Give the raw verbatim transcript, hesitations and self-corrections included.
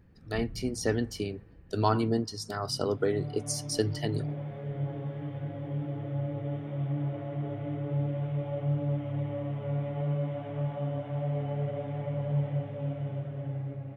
In nineteen seventeen, the monument is now celebrating its centennial.